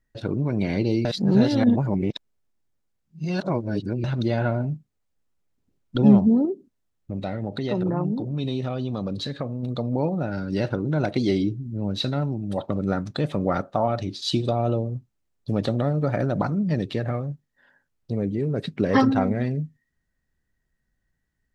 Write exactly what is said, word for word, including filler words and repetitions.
thưởng văn nghệ đi, nó thể sao mỗi hội nghị hết rồi về thưởng tham gia thôi, Ừ đúng không? hứ, Mình tạo ra một cái giải cũng thưởng đúng. cũng mini thôi, nhưng mà mình sẽ không công bố là giải thưởng đó là cái gì, nhưng mà sẽ nói, hoặc là mình làm cái phần quà to thì siêu to luôn, nhưng mà trong đó có thể là bánh hay này kia thôi, nhưng mà dưới là khích lệ tinh thần Tham ấy.